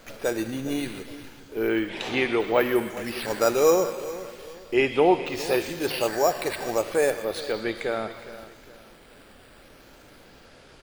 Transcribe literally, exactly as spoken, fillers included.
capitale est Ninive, euh, qui est le royaume puissant d'alors. Et donc, il s'agit de savoir qu'est-ce qu'on va faire, parce qu'avec un...